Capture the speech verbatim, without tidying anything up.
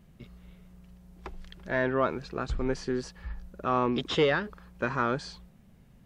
And right, this last one, this is um, IKEA, the house.